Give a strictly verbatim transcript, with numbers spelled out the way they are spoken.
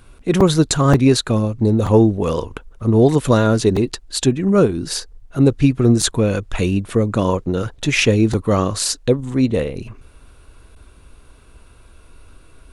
It was the tidiest garden in the whole world, and all the flowers in it stood in rows, and the people in the square paid for a gardener to shave the grass every day.